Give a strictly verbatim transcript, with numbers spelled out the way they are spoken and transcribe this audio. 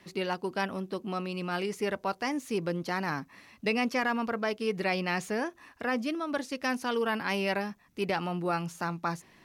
dilakukan untuk meminimalisir potensi bencana. Dengan cara memperbaiki drainase, rajin membersihkan saluran air, tidak membuang sampah.